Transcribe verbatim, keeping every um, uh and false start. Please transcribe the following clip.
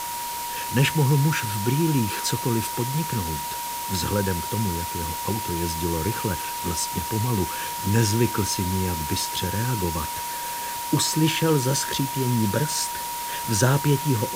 Než mohl muž v brýlích cokoliv podniknout, vzhledem k tomu, jak jeho auto jezdilo rychle, vlastně pomalu, nezvykl si nijak bystře reagovat, uslyšel zaskřípění brzd, v zápětí ho